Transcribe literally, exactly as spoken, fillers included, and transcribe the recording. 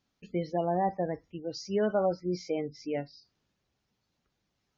des de la data d'activació de les llicències.